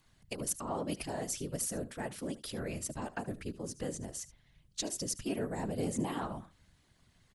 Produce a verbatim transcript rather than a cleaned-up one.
It was all because he was so dreadfully curious about other people's business, just as Peter Rabbit is now.